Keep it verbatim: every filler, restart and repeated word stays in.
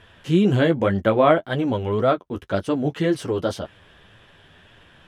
ही न्हंय बंटवाळ आनी मंगळूराक उदकाचो मुखेल स्रोत आसा.